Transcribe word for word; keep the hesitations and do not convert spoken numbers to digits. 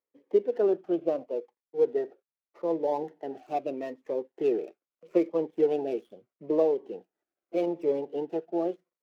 is typically presented with this prolonged and heavy menstrual period, frequent urination, bloating, pain during intercourse,